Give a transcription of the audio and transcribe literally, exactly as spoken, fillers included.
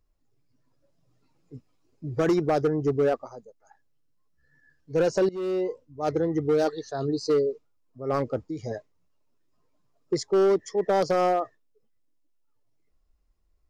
बड़ी बादरंज बोया कहा जाता है। दरअसल ये बादरंज बोया की फैमिली से बिलोंग करती है। इसको छोटा सा